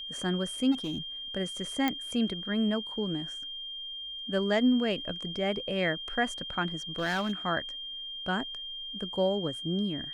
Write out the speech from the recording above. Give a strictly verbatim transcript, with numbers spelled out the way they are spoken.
The sun was sinking, but its descent seemed to bring no coolness. The leaden weight of the dead air pressed upon his brow and heart, but the goal was near.